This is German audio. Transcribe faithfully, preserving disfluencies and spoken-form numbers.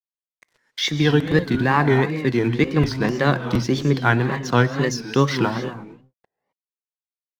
Schwierig wird die Lage für die Entwicklungsländer, die sich mit einem Erzeugnis durchschlagen.